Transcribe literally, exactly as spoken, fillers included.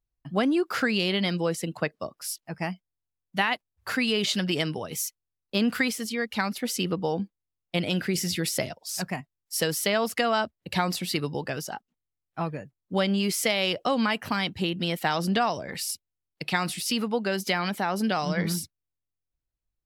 When you create an invoice in QuickBooks, okay, that creation of the invoice increases your accounts receivable and increases your sales. Okay. So sales go up, accounts receivable goes up. All good. When you say, oh, my client paid me one thousand dollars, accounts receivable goes down one thousand dollars, mm-hmm.